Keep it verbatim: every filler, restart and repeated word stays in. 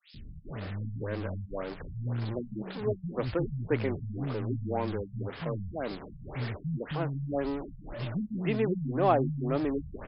When at once the first second wonder for the first time. The first time didn't even know I was nominated